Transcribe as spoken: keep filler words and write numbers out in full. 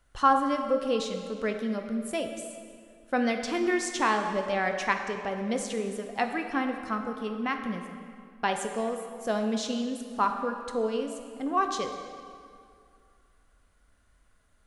Positive vocation for breaking open safes. From their tenderest childhood, they are attracted by the mysteries of every kind of complicated mechanism: bicycles, sewing machines, clockwork toys, and watches.